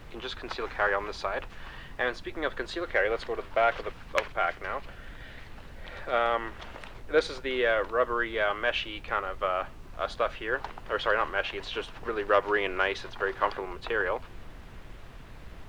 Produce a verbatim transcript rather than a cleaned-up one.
You can just conceal carry on this side. And speaking of conceal carry, let's go to the back of the, of the pack now. Um, this is the uh, rubbery, uh, meshy kind of uh, uh, stuff here. Or sorry, not meshy, it's just really rubbery and nice. It's very comfortable material.